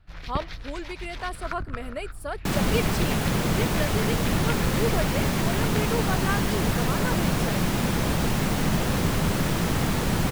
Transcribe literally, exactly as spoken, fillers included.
हम फूल विक्रेता सभक मेहनतिसँ चकित छी जे प्रतिदिन भोर दू बजे कोयम्बेडु बाजार मे रवाना होइत छथि।